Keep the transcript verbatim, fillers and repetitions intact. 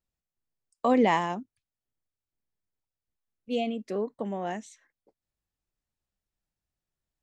Hola, bien, ¿y tú cómo vas?